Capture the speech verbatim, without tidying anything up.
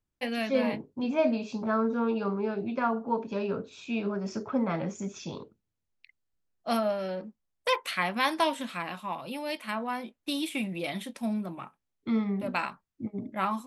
对就对对。是你在旅行当中有没有遇到过比较有趣或者是困难的事情？呃，在台湾倒是还好，因为台湾第一是语言是通的嘛，对嗯吧？嗯